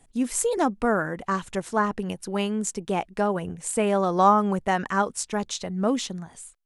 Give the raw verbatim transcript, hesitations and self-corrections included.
You've seen a bird, after flapping its wings to get going, sail along with them outstretched and motionless.